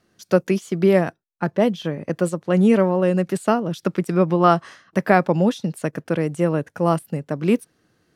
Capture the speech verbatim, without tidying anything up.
что ты себе, опять же, это запланировала и написала, чтобы у тебя была такая помощница, которая делает классные таблицы.